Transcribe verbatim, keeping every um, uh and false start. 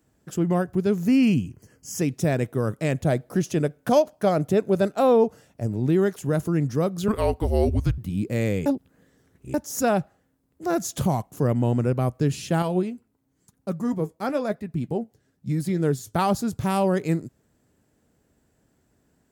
will be marked with a V. Satanic or anti-Christian occult content with an O, and lyrics referring drugs or alcohol with a D A. Let's, uh, let's talk for a moment about this, shall we? A group of unelected people using their spouse's power in